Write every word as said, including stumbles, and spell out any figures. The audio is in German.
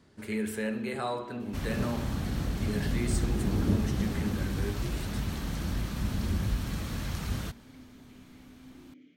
Verkehr ferngehalten und dennoch die Erschließung von Grundstücken ermöglicht.